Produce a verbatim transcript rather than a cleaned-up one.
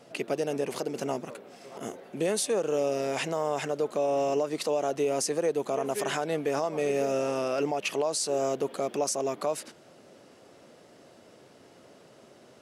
كي بدينا نديرو في خدمتنا برك بيان سور احنا احنا دوكا لا فيكتوار هذه سي فري دوكا رانا فرحانين بها مي الماتش خلاص دوكا بلاصه لا كاف